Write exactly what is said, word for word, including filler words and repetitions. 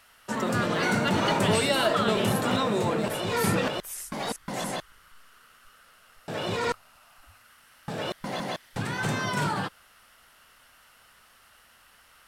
Poi non tu lavori.